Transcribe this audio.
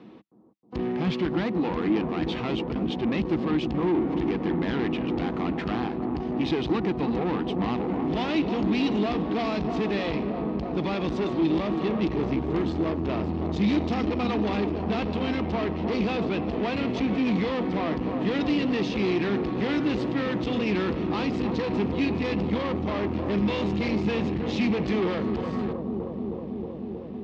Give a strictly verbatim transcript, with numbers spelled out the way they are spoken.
Pastor Greg Laurie invites husbands to make the first move to get their marriages back on track. He says, look at the Lord's model. Why do we love God today? The Bible says we love him because he first loved us. So you talk about a wife not doing her part. Hey, husband, why don't you do your part? You're the initiator. You're the spiritual leader. I suggest if you did your part, in most cases, she would do hers.